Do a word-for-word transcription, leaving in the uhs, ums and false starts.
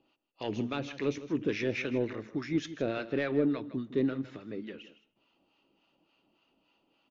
Els mascles protegeixen els refugis que atreuen o contenen femelles.